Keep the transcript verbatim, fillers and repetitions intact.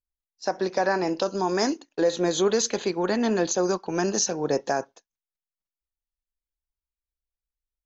S'aplicaran en tot moment les mesures que figuren en el seu document de seguretat.